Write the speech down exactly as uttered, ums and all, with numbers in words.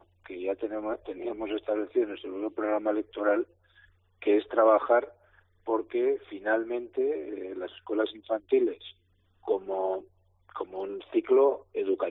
que ya tenemos, teníamos establecido en nuestro nuevo programa electoral, que es trabajar porque finalmente eh, las escuelas infantiles, como, como un ciclo educativo,